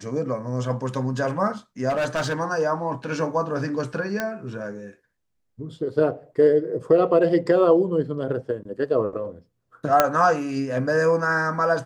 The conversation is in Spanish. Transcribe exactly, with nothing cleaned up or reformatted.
subirlo. No nos han puesto muchas más y ahora esta semana llevamos tres o cuatro de cinco estrellas, o sea que... O sea, que fue la pareja y cada uno hizo una reseña. Qué cabrones. Claro, no, y en vez de una mala